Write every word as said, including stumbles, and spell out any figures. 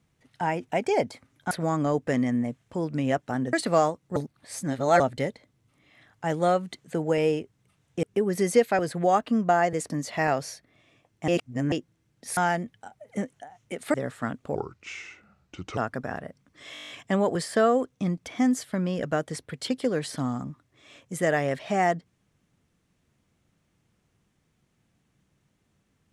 I, I did. I swung open and they pulled me up onto... First of all, snivel. I loved it. I loved the way it, it was as if I was walking by this man's house and they on uh, for their front porch to talk about it. And what was so intense for me about this particular song is that I have had